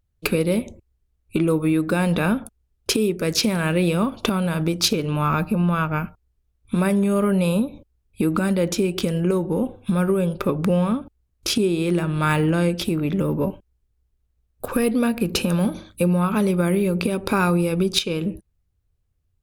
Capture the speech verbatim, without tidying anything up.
kwede i lobo Uganda tye i pacen aryo ton abicel mwaka ki mwaka ma nyuto ni Uganda tye i kin lobo ma rweny pa bunga tye iye lamal loyo ki wi lobo. Kwed ma kitimo i mwaka alip aryo ki apar wiye abicel